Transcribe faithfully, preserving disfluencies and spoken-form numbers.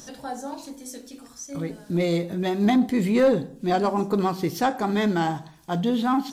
trois ans, c'était ce petit corset. Oui, euh... mais, mais même plus vieux. Mais alors on commençait ça quand même à, à deux ans.